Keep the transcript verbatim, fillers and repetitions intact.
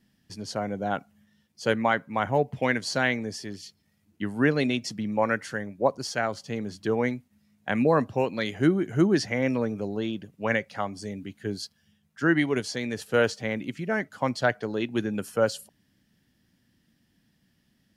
business owner that. So my, my whole point of saying this is you really need to be monitoring what the sales team is doing, and more importantly, who who is handling the lead when it comes in, because Drewby would have seen this firsthand. If you don't contact a lead within the first